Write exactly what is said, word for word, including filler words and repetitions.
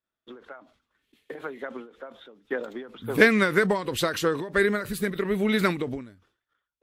λεφτά. Έφαγε κάποιος λεφτά από τη Σαουδική Αραβία, πιστεύω. Δεν, δεν μπορώ να το ψάξω εγώ. Περίμενα χθες στην Επιτροπή Βουλής να μου το πούνε.